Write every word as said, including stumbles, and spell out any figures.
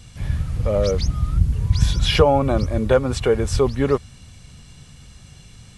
uh, shown and, and demonstrated so beautifully.